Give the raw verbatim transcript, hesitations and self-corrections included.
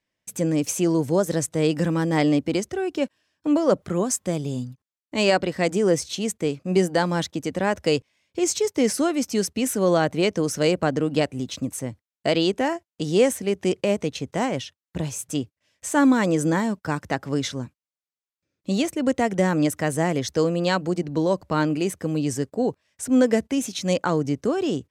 В силу возраста и гормональной перестройки было просто лень. Я приходила с чистой, без домашки тетрадкой и с чистой совестью списывала ответы у своей подруги-отличницы. «Рита, если ты это читаешь, прости, сама не знаю, как так вышло». Если бы тогда мне сказали, что у меня будет блог по английскому языку с многотысячной аудиторией,